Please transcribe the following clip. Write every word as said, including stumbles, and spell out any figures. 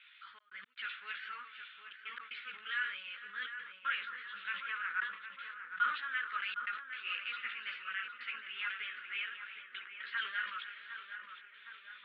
de mucho esfuerzo, el discípula de uno de los mejores de Jesús García Bragado. Vamos a hablar con ella, que este fin de semana no se quería perder, saludarnos.